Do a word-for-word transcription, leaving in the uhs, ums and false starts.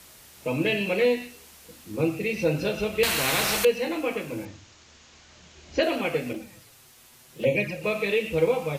તમને મને મંત્રી, સંસદ સભ્ય, ધારાસભ્ય શેના માટે બનાય? શેના માટે બનાય? લેખા છપ્પા પહેરીને ફરવા